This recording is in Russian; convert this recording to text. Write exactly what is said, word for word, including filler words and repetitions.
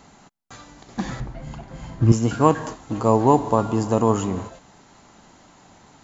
Вездеход гало по бездорожью.